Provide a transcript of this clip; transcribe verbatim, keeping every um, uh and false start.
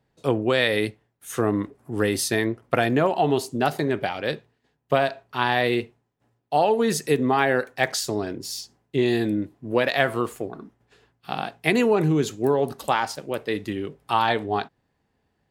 away from racing, but I know almost nothing about it. But I always admire excellence in whatever form. Uh, anyone who is world class at what they do, I want.